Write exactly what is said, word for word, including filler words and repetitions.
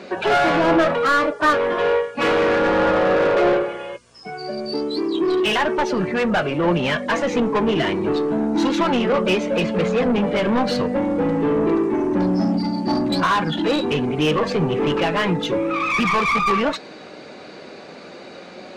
se llama arpa. El arpa surgió en Babilonia hace cinco mil años. Su sonido es especialmente hermoso. Arpe en griego significa gancho, y por su curioso